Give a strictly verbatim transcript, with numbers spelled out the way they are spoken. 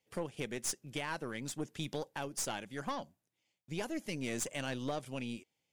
prohibits gatherings with people outside of your home. The other thing is, and I loved when he